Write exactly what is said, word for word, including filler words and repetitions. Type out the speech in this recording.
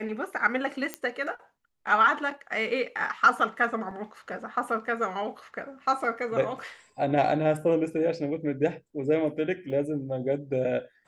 يعني بص اعمل لك لستة كده، ابعت لك ايه حصل كذا مع موقف كذا، حصل كذا مع موقف كذا، حصل كذا ب- موقف. انا انا هستنى لسه دي عشان اموت من الضحك، وزي ما قلت لك لازم بجد